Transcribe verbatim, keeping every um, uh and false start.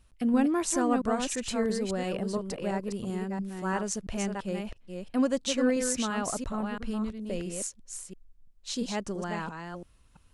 And when Marcella brushed her tears away and looked at Raggedy Ann, flat as a pancake, and with a cheery smile upon her painted face, she had to laugh.